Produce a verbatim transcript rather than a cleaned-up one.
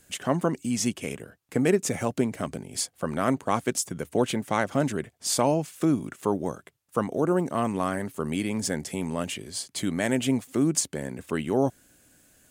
come from ezCater, committed to helping companies, from nonprofits to the Fortune five hundred, solve food for work. From ordering online for meetings and team lunches to managing food spend for your